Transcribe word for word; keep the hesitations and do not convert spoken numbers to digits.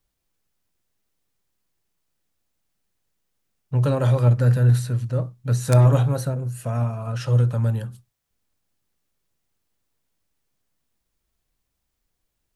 ممكن اروح الغردقة تاني الصيف ده، بس هروح مثلا في ع- شهر تمانية.